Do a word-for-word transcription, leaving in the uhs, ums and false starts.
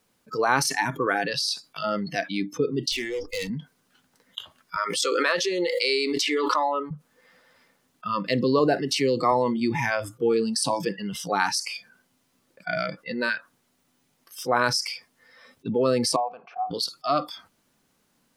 glass apparatus um, that you put material in. Um, so imagine a material column, um, and below that material column, you have boiling solvent in a flask. Uh, in that flask, the boiling solvent travels up